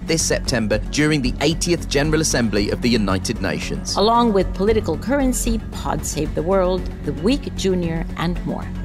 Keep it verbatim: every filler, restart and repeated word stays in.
this September during the eightieth General Assembly of the United Nations. Along with political currency, Pod Save the World, The Week Junior, and more.